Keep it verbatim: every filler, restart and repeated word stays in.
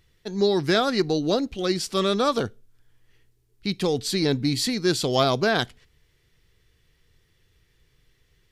and more valuable one place than another. He told C N B C this a while back.